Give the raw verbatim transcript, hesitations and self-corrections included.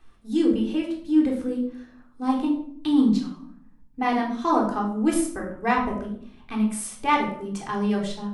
You behaved beautifully, like an angel," Madame Holikov whispered rapidly and ecstatically to Alyosha.